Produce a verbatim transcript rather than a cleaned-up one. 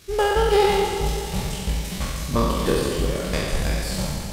Monkey. Monkey doesn't wear a backpack.